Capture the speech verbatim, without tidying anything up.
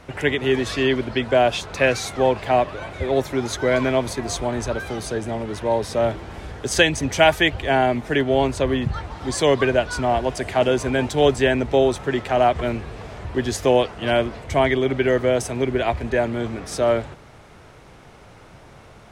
Cricket here this year with the Big Bash, Test, World Cup, all through the square, and then obviously the Swannies had a full season on it as well. So it's seen some traffic, um, pretty worn, so we, we saw a bit of that tonight, lots of cutters, and then towards the end the ball was pretty cut up, and we just thought, you know, try and get a little bit of reverse and a little bit of up and down movement. So